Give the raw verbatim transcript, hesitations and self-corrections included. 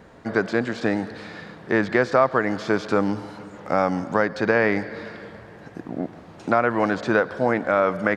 That's interesting is guest operating system, um, right today, not everyone is to that point of making